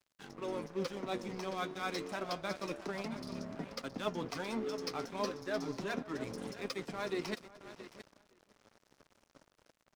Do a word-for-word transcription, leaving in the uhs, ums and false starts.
Blowing blue dream like you know I got it. Tied on my back full of cream. A double dream. I call it Devil Jeopardy. If they try to hit